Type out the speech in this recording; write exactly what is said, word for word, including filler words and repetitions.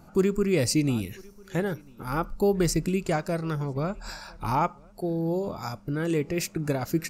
पूरी पूरी ऐसी नहीं है, है ना। आपको बेसिकली क्या करना होगा, आपको अपना लेटेस्ट ग्राफिक्स